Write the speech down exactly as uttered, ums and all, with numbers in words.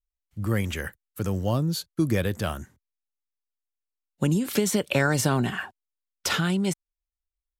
Grainger, for the ones who get it done. When you visit Arizona, time is